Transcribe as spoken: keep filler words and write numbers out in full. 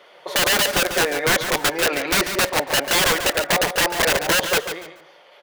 Vamos a ver acerca de Dios con venir a la iglesia, con cantar. Ahorita cantamos tan hermoso aquí.